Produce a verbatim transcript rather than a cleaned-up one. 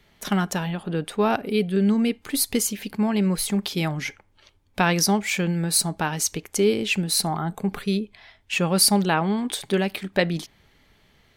à l'intérieur de toi et de nommer plus spécifiquement l'émotion qui est en jeu. Par exemple, je ne me sens pas respectée, je me sens incompris, je ressens de la honte, de la culpabilité.